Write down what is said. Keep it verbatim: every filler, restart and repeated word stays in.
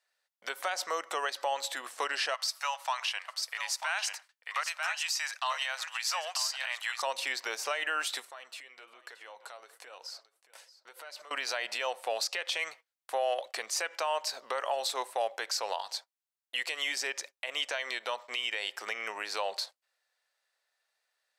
The fast mode corresponds to Photoshop's fill function. It is fast, but it produces aliased results, and you can't use the sliders to fine-tune the look of your color fills. The fast mode is ideal for sketching, for concept art, but also for pixel art. You can use it anytime you don't need a clean result.